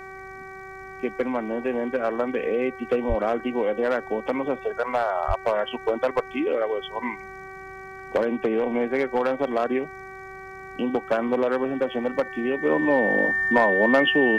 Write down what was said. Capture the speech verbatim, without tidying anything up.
que permanentemente hablan de ética y moral, tipo Edgar Acosta, no se acercan a, a pagar su cuenta al partido, ¿verdad? Pues son cuarenta y dos meses que cobran salario invocando la representación del partido, pero no, no abonan su,